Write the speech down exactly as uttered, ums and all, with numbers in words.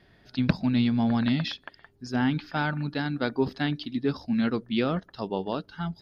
رفتیم خونه مامانش، زنگ فرمودن و گفتن کلید خونه رو بیار تا بابات هم